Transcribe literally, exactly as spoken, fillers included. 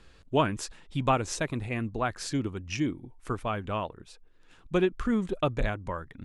Once, he bought a second-hand black suit of a Jew for five dollars, but it proved a bad bargain.